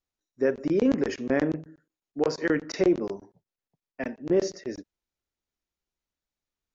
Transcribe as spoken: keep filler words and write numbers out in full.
that the Englishman was irritable, and missed his